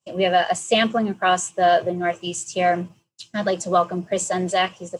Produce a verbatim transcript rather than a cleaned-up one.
we have a, a sampling across the, the Northeast here. I'd like to welcome Chris Senzak. He's the